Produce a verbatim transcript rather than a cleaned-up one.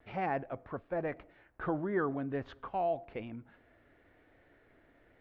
had a prophetic career when this call came.